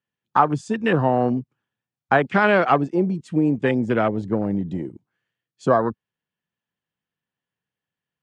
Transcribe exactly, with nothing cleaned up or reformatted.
I was sitting at home. I kind of, I was in between things that I was going to do. So I